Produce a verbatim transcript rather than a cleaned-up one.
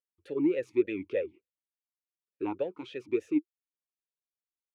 Tournée S V B U K. La banque H S B C